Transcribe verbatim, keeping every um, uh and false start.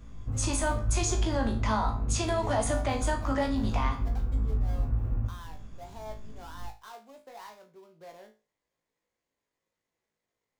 시속 칠십 킬로미터 신호 과속 단속 구간입니다. I have, you know, I, I will say I am doing better.